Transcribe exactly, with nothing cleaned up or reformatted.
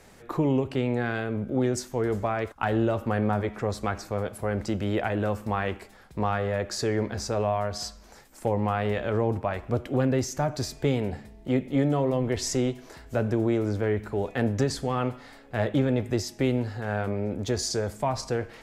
Cool looking um, wheels for your bike. I love my Mavic Cross Max for, for M T B. I love my, my uh, Xerium S L Rs for my uh, road bike. But when they start to spin, you, you no longer see that the wheel is very cool. And this one, uh, even if they spin um, just uh, faster,